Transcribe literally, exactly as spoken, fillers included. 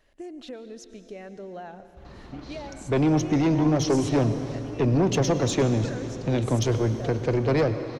Venimos pidiendo una solución en muchas ocasiones en el Consejo Interterritorial.